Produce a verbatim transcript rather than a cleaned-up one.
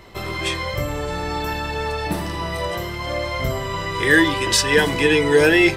Here you can see I'm getting ready